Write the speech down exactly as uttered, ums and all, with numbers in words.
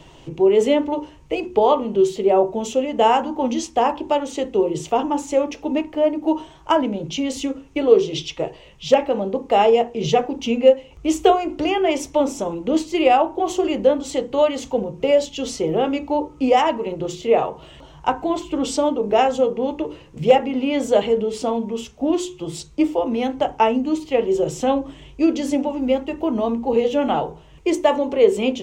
Por exemplo, tem polo industrial consolidado com destaque para os setores farmacêutico, mecânico, alimentício e logística. Jacamanducaia e Jacutinga estão em plena expansão industrial, consolidando setores como têxtil, cerâmico e agroindustrial. A construção do gasoduto viabiliza a redução dos custos e fomenta a industrialização e o desenvolvimento econômico regional. Estavam presentes